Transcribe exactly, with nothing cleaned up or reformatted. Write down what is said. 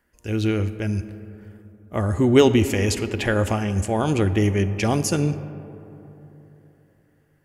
Those who have been, or who will be faced with the terrifying forms are David Johnson,